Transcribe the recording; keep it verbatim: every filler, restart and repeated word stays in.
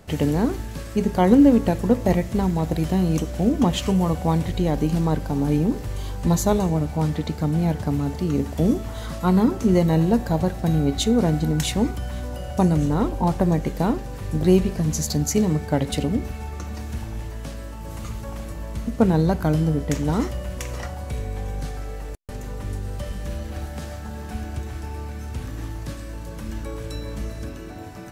விட்டுடுங்க. இது கலந்து விட்டால் கூட பெரட்டினா மாதிரி தான் இருக்கும். மஷ்ரூமோட குவான்டிட்டி அதிகமாக இருக்க மாதிரியும் மசாலாவோட குவான்டிட்டி கம்மியாக இருக்க மாதிரி இருக்கும். ஆனால் இதை நல்லா கவர் பண்ணி வச்சு ஒரு அஞ்சு நிமிஷம் பண்ணோம்னா ஆட்டோமேட்டிக்காக கிரேவி கன்சிஸ்டன்சி நமக்கு கிடச்சிரும். இப்போ நல்லா கலந்து விட்டுடலாம்.